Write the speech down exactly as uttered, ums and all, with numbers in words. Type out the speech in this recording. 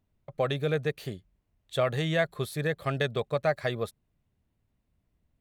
ପଡ଼ିଗଲେ ଦେଖି, ଚଢ଼େଇଆ ଖୁସିରେ ଖଣ୍ଡେ ଦୋକତା ଖାଇ ବସିଥିଲା ।